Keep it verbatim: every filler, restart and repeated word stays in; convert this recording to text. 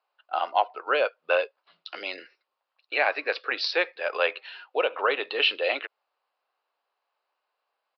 um, off the rip. But, I mean, yeah, I think that's pretty sick that, like, what a great addition to Anchor.